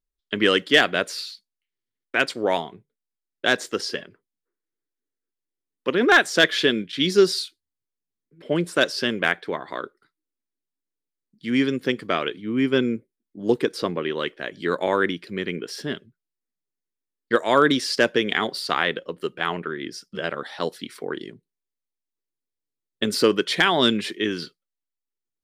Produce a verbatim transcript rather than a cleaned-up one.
and be like, yeah, that's that's wrong. That's the sin. But in that section, Jesus points that sin back to our heart. You even think about it. You even look at somebody like that. You're already committing the sin. You're already stepping outside of the boundaries that are healthy for you. And so the challenge is